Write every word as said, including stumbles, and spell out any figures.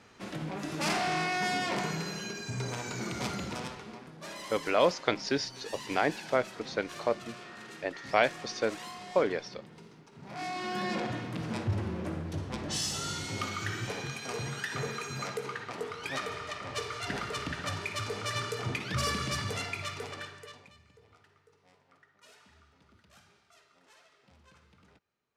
Her blouse consists of ninety-five percent cotton and five percent polyester.